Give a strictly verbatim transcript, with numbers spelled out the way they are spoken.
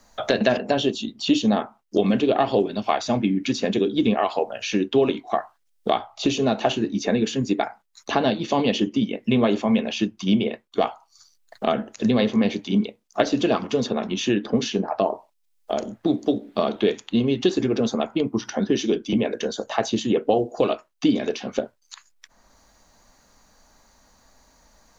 但但但是其其实呢，我们这个二号文的话，相比于之前这个一零二号文是多了一块，对吧？其实呢，它是以前的一个升级版，它呢一方面是递延，另外一方面呢是抵免，对吧？啊、呃，另外一方面是抵免，而且这两个政策呢，你是同时拿到。呃，不不，呃，对，因为这次这个政策呢，并不是纯粹是个抵免的政策，它其实也包括了递延的成分。